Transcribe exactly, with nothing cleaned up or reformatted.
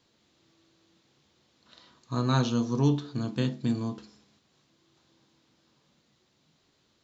она же врут на пять минут